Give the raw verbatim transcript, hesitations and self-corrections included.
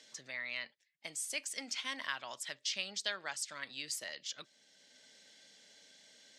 variant, and six in ten adults have changed their restaurant usage.